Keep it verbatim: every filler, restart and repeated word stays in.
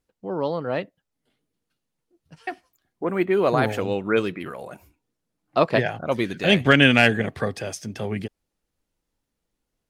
We're rolling, right? When we do a live show, we'll really be rolling. Okay. Yeah. That'll be the day. I think Brendan and I are going to protest until we get.